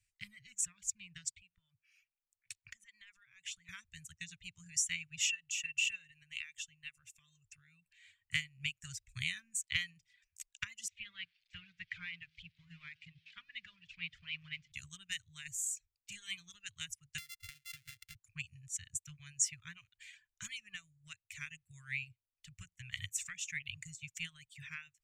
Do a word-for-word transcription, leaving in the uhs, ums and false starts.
And it exhausts me, those people, because it never actually happens. Like, there's a people who say we should, should, should, and then they actually never follow through and make those plans. And I just feel like those are the kind of people who I can, I'm going to go into twenty twenty wanting to do a little bit less, dealing a little bit less with the, the acquaintances, the ones who I don't, I don't even know what category to put them in. It's frustrating because you feel like you have